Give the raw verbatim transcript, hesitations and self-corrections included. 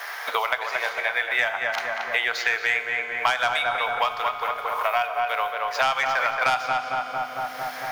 Lo bueno es que si al final del día ellos se ven más en la micro cuánto les puede comprar algo, pero, pero quizás a veces de atrás